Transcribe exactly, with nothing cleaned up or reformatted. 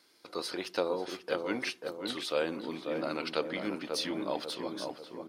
das Recht darauf, erwünscht zu sein und in einer stabilen Beziehung aufzuwachsen.